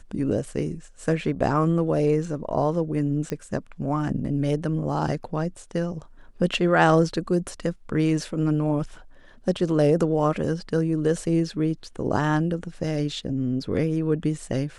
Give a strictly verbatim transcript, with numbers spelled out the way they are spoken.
Ulysses. So she bound the ways of all the winds except one, and made them lie quite still. But she roused a good stiff breeze from the north, that should lay the waters till Ulysses reached the land of the Phaeacians, where he would be safe